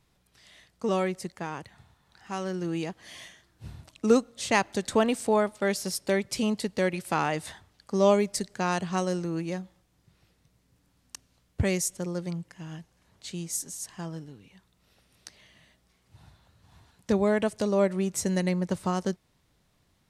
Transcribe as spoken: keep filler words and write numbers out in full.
Glory to God. Hallelujah. Luke chapter twenty-four, verses thirteen to thirty-five. Glory to God. Hallelujah. Praise the living God. Jesus. Hallelujah. The word of the Lord reads in the name of the Father,